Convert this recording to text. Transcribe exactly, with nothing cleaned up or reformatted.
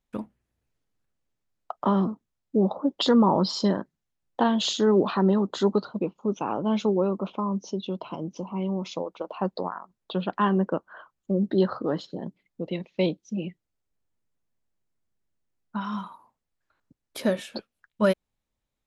嗯，我会织毛线，但是我还没有织过特别复杂的。但是我有个放弃，就是弹吉他，因为我手指太短了，就是按那个封闭和弦有点费劲。啊，确实。